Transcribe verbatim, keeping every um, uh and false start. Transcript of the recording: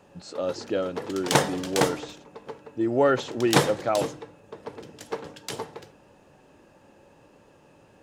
It's us going through the worst, the worst week of college.